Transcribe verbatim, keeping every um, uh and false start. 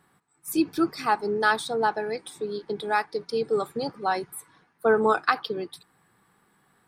See Brookhaven National Laboratory Interactive Table of Nuclides for a more accurate view.